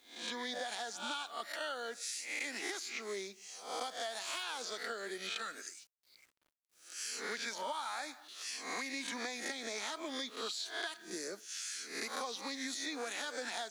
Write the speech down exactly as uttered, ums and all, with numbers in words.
injury that has not occurred in history, but that has occurred in eternity. Which is why we need to maintain a heavenly perspective, because when you see what heaven has